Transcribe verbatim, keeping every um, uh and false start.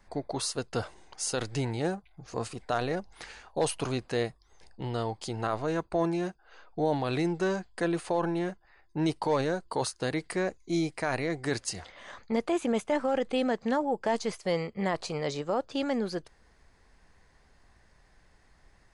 Кукусвета, Сардиния в Италия, островите на Окинава, Япония, Лома Линда, Калифорния, Никоя, Коста Рика и Икария, Гърция. На тези места хората имат много качествен начин на живот и именно за